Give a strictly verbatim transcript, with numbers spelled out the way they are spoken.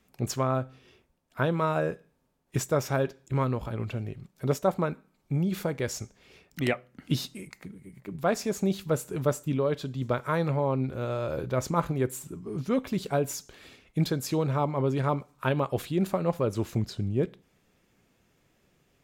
Und zwar einmal ist das halt immer noch ein Unternehmen. Und das darf man nie vergessen. Ja. Ich, ich weiß jetzt nicht, was, was die Leute, die bei Einhorn äh, das machen, jetzt wirklich als Intention haben, aber sie haben einmal auf jeden Fall noch, weil so funktioniert